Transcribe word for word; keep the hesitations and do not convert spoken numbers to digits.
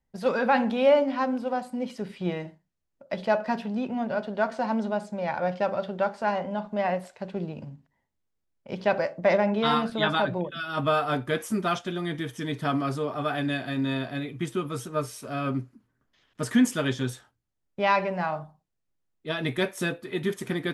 So Evangelien haben sowas nicht so viel. Ich glaube, Katholiken und Orthodoxe haben sowas mehr, aber ich glaube, Orthodoxe halt noch mehr als Katholiken. Ich glaube, bei Evangelien Ah, ist ja, sowas aber, verboten. aber äh, Götzendarstellungen dürft ihr nicht haben. Also, aber eine, eine, eine, bist du was, was, ähm, was Künstlerisches? Ja, genau. Ja, eine Götze, ihr dürft ja keine